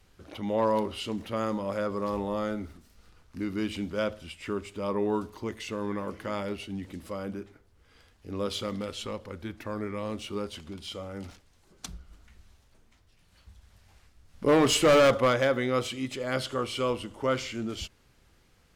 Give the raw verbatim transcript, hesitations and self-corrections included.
Tomorrow sometime I'll have it online, new vision baptist church dot org. Click Sermon Archives and you can find it. Unless I mess up, I did turn it on, so that's a good sign. But I want to start out by having us each ask ourselves a question. This